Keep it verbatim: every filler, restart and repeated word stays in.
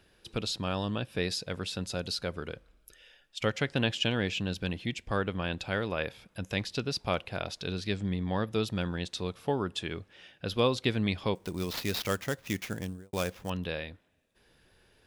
It's put a smile on my face ever since I discovered it. Star Trek The Next Generation has been a huge part of my entire life, and thanks to this podcast, it has given me more of those memories to look forward to, as well as given me hope that we will see a Star Trek future in real life one day.